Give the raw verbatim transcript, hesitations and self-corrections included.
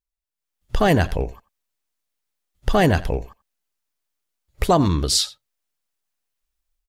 pineapple, pineapple. Plums,